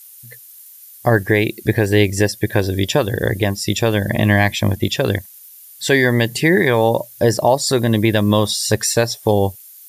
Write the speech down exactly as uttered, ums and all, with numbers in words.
are great because they exist because of each other, or against each other, or interaction with each other. So your material is also going to be the most successful